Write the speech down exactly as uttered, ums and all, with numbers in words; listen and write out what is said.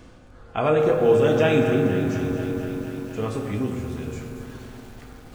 اول اینکه اوضاع جنگ اینطوری نیست، چون اصلا پیروز میشه زیرش.